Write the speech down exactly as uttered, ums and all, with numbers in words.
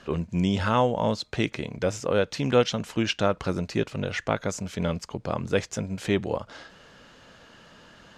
und Ni Hao aus Peking. Das ist euer Team Deutschland Frühstart, präsentiert von der Sparkassenfinanzgruppe am sechzehnten Februar.